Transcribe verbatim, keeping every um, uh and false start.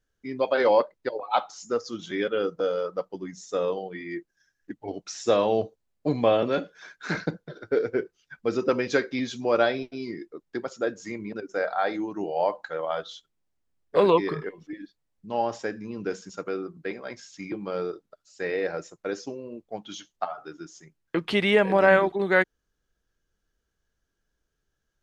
em Nova York, que é o ápice da sujeira, da, da poluição e, e corrupção humana. Mas eu também já quis morar em... Tem uma cidadezinha em Minas, é Aiuruoca, eu acho. Ô, louco. Eu vi... Nossa, é linda, assim, sabe? Bem lá em cima, da serra, sabe? Parece um conto de fadas, assim. Eu queria é morar lindo. Em algum lugar